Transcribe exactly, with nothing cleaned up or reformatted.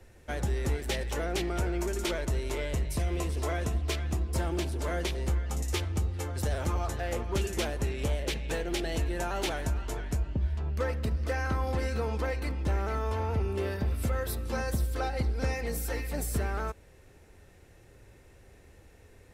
Right there, is that drug money really worth it? Yeah, tell me it's worth it. Tell me it's worth it. Is that heartache really worth it? Yeah, better make it all worth it. Break it down, we gon' break it down. Yeah, first class flight, landing safe and sound.